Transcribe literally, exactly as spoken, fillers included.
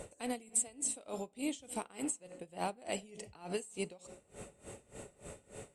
Einer Lizenz für europäische Vereinswettbewerbe erhielt Avis jedoch